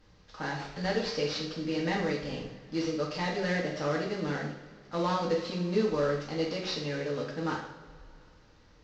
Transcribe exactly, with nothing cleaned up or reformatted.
Class, another station can be a memory game, using vocabulary that's already been learned, along with a few new words and a dictionary to look them up.